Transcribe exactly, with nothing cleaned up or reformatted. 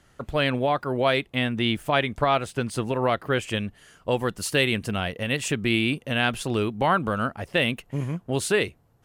playing Walker White and the Fighting Protestants of Little Rock Christian over at the stadium tonight, and it should be an absolute barn burner, I think. Mm-hmm. We'll see.